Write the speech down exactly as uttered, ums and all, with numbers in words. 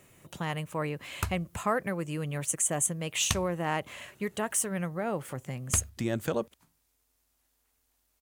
planning for you and partner with you in your success and make sure that your ducks are in a row for things. Deanne Phillip.